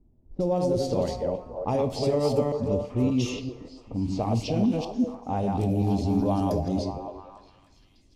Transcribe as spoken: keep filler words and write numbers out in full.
So what's the story here? I observed the free consumption. I've been using one of these